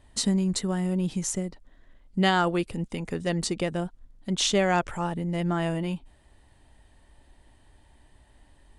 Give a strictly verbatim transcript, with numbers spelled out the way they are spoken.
Turning to Ione, he said, "Now we can think of them together and share our pride in them, Ione."